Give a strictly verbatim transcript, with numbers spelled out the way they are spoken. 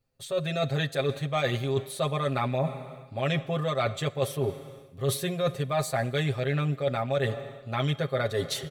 ଦଶ ଦିନ ଧରି ଚାଲୁଥିବା ଏହି ଉତ୍ସବର ନାମ ମଣିପୁରର ରାଜ୍ୟ ପଶୁ ଭ୍ରୂଶିଙ୍ଗ ଥିବା ସାଙ୍ଗଇ ହରିଣଙ୍କ ନାମରେ ନାମିତ କରାଯାଇଛି ।